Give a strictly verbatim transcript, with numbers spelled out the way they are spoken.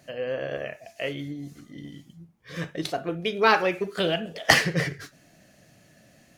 เออ ไอ้ ไอ้สัตว์มึงนิ่งมากเลย กูเขิน